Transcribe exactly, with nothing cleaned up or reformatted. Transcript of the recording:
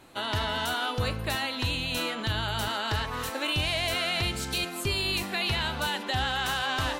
Ой, калина, в речке тихая вода,